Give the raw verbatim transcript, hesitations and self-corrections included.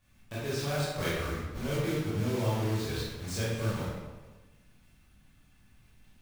At this last priority, Pinocchio could no longer resist and said firmly,